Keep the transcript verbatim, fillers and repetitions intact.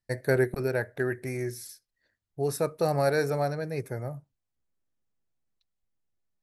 Curricular activities, वो सब तो हमारे जमाने में नहीं थे ना।